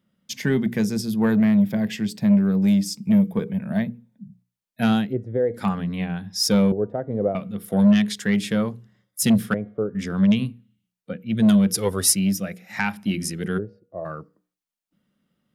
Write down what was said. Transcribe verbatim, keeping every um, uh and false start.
It's true because this is where manufacturers tend to release new equipment, right? Uh, it's very common, yeah. So we're talking about the Formnext trade show. It's in Frankfurt, Germany. But even though it's overseas, like half the exhibitors are